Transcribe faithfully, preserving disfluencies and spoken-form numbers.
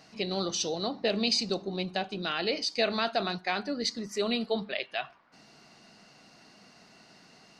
che non lo sono, permessi documentati male, schermata mancante o descrizione incompleta.